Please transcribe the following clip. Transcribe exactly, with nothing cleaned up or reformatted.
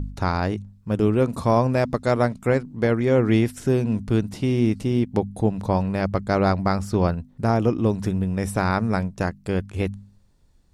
ท้ายมาดูเรื่องของแนวปะการัง Great Barrier Reef ซึ่งพื้นที่ที่ปกคลุมของแนวปะการังบางส่วนได้ลดลงถึงหนึ่งในสามหลังจากเกิดเหตุ